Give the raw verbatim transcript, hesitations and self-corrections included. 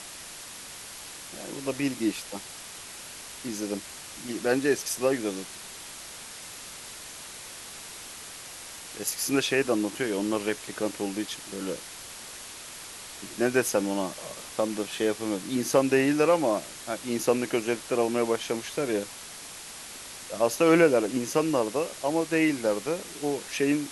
Yani bu da bilgi işte. İzledim. Bence eskisi daha güzeldi. Eskisinde şey de anlatıyor ya, onlar replikant olduğu için böyle, ne desem ona, tam da şey yapamıyorum. İnsan değiller ama ha, insanlık özellikler almaya başlamışlar ya. Aslında öyleler, insanlar da ama değiller de. O şeyin